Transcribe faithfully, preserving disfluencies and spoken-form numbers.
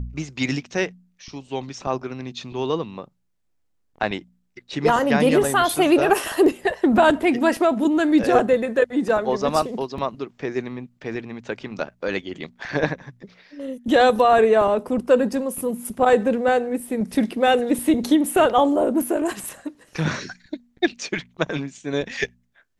biz birlikte şu zombi salgınının içinde olalım mı? Hani ikimiz Yani yan gelirsen yanaymışız sevinirim. da Hani ben tek başıma bununla evet, mücadele edemeyeceğim o gibi zaman çünkü. o zaman dur pelerinimi pelerinimi takayım da öyle geleyim. Gel bari ya. Kurtarıcı mısın? Spider-Man misin? Türkmen misin? Kimsen Allah'ını seversen. Türkmen misine